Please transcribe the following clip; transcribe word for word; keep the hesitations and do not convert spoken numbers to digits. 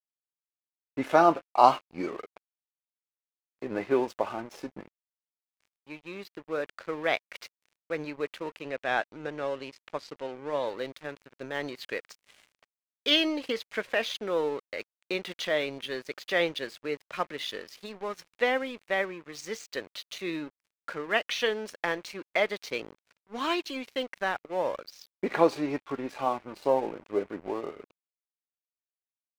He found a Europe in the hills behind Sydney. You used the word correct when you were talking about Manoli's possible role in terms of the manuscripts. In his professional interchanges, exchanges with publishers, he was very, very resistant to corrections and to editing. Why do you think that was? Because he had put his heart and soul into every word.